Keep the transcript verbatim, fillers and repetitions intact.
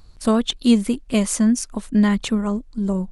Such is the essence of natural law.